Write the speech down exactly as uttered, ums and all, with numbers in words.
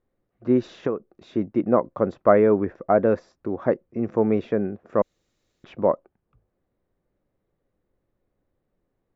This showed she did not conspire with others to hide information from the Switchboard.